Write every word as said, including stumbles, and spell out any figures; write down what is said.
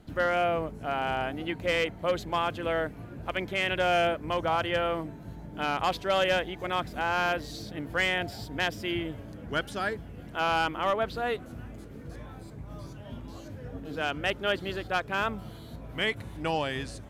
Sparrow, uh, in the U K, Post Modular, up in Canada, Moog Audio, uh, Australia, Equinox Az, in France, Messi. Website? Um, our website is uh, make noise music dot com. make noise